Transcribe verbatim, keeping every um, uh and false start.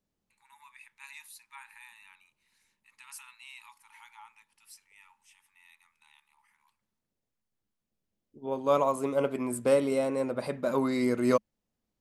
يكون هو بيحبها يفصل بقى عن الحياة يعني. انت مثلا ايه اكتر حاجة عندك بتفصل بيها وشايف ان هي جامدة يعني او حلوة؟ والله العظيم انا بالنسبه لي يعني انا بحب قوي الرياضه.